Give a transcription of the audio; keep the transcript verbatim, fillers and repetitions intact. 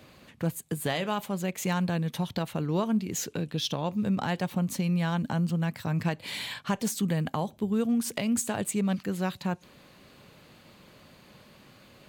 Du hast selber vor sechs Jahren deine Tochter verloren, die ist äh, gestorben im Alter von zehn Jahren an so einer Krankheit. Hattest du denn auch Berührungsängste, als jemand gesagt hat,